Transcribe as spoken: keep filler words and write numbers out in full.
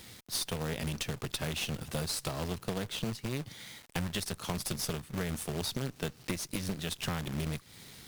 story and interpretation of those styles of collections here, and just a constant sort of reinforcement that this isn't just trying to mimic